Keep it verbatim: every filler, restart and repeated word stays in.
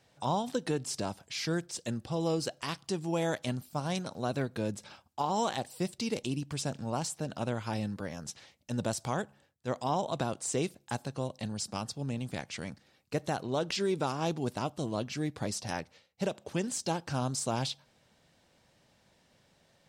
All the good stuff, shirts and polos, activewear, and fine leather goods, all at fifty to eighty percent less than other high-end brands. And the best part? They're all about safe, ethical, and responsible manufacturing. Get that luxury vibe without the luxury price tag. Hit up quince.com slash